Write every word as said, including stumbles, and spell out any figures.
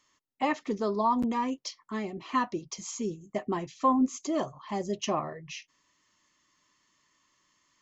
After the long night, I am happy to see that my phone still has a charge.